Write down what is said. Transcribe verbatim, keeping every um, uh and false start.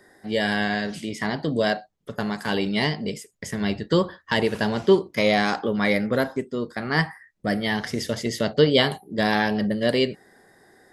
Ya di sana tuh buat pertama kalinya di S M A itu tuh hari pertama tuh kayak lumayan berat gitu karena banyak siswa-siswa tuh yang gak ngedengerin